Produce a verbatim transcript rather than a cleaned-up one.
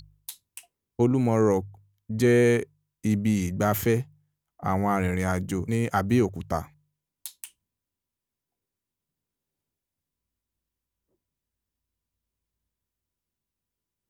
Olúmọ Rock jẹ́ ibi ìgbafẹ́ àwọn arìnrìn-àjò ní Abẹ́òkúta.